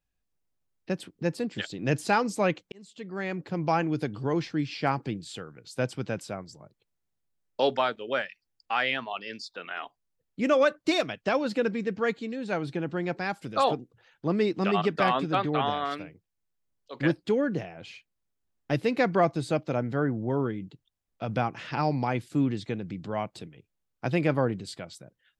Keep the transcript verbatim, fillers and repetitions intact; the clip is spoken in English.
That's that's interesting. Yeah. That sounds like Instagram combined with a grocery shopping service. That's what that sounds like. Oh, by the way, I am on Insta now. You know what? Damn it. That was going to be the breaking news I was going to bring up after this. Oh. But let me let dun, me get back dun, to the dun, DoorDash dun. thing. Okay. With DoorDash, I think I brought this up that I'm very worried about how my food is going to be brought to me. I think I've already discussed that.